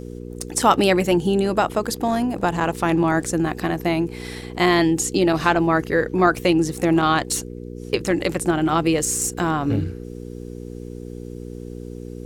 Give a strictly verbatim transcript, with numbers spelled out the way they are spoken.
taught me everything he knew about focus pulling, about how to find marks and that kind of thing, and you know how to mark your mark things if they're not if they're if it's not an obvious um, mm.